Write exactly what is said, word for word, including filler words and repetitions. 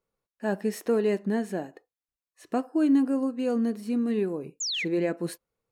как и сто лет назад, спокойно голубел над землей, шевеля пустыми